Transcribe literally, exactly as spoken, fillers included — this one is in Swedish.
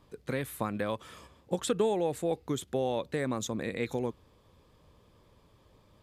träffande. Och också då låg fokus på teman som ekologi